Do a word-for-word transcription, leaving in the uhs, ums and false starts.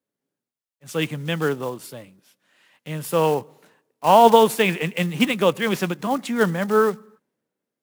And so you can remember those things. And so all those things, and, and he didn't go through and he said, but don't you remember